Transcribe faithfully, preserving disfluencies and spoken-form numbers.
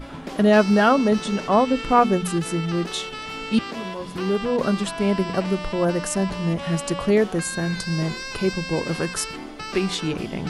And I have now mentioned all the provinces in which even the most liberal understanding of the poetic sentiment has declared this sentiment capable of expatiating.